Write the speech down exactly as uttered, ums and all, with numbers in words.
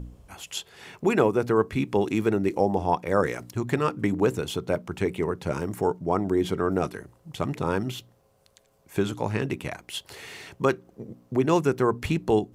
We know that there are people even in the Omaha area who cannot be with us at that particular time for one reason or another, sometimes physical handicaps. But we know that there are people